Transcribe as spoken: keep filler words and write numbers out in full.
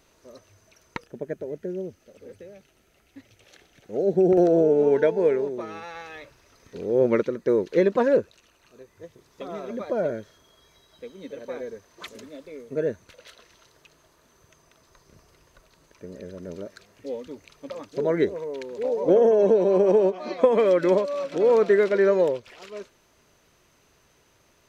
Kau pakai top water ke? Top water lah. Oh, oh double. Oh, oh meletup-letup. Eh, lepas ke? Ada. Eh, ah, lepas. Saya punya terlepas. Ada, ada. Saya punya ada. Enggak ada? Tengok yang sana pula. Oh, tu. Nampak tak? Sama lagi? Oh. Oh, oh, dua. Oh, tiga kali sama.